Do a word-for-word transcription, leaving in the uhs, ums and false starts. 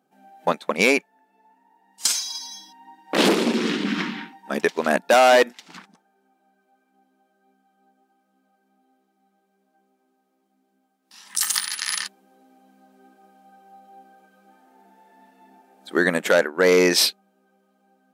one twenty-eight. My diplomat died. So we're going to try to raise